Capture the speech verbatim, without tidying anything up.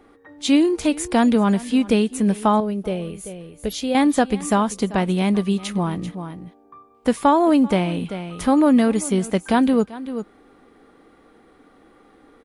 June takes Gundu on a few dates in the following days, but she ends up exhausted by the end of each one. The following day, Tomo notices that Gundu